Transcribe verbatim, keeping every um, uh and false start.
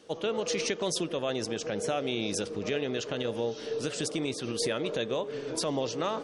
Potem oczywiście konsultowanie z mieszkańcami, ze spółdzielnią mieszkaniową, ze wszystkimi instytucjami tego, co można